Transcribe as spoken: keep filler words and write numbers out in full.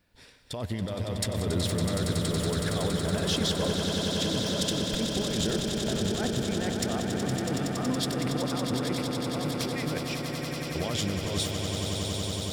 Talking about how tough it is for Americans to afford college, and as she spoke, she was dressed in a pink blazer and a black V-neck top that revealed an unmistakable outbreak of cleavage. The Washington Post